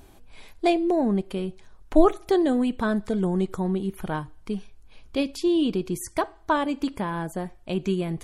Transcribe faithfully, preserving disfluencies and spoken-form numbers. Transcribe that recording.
Le monache portano i pantaloni come i frati, decide di scappare di casa e di entrare